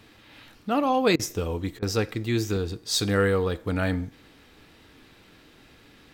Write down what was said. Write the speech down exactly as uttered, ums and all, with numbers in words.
Not always though, because I could use the scenario like when I'm